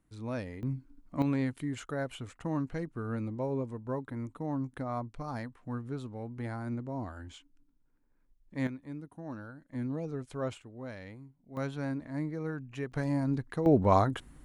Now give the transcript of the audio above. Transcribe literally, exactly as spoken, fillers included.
is laid. Only a few scraps of torn paper and the bowl of a broken corncob pipe were visible behind the bars. And in the corner, and rather thrust away, was an angular japanned coal box